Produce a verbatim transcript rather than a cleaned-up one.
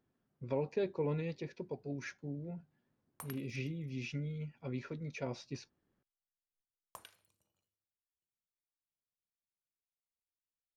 Velké kolonie těchto papoušků žijí v jižní a východní části Spojených států.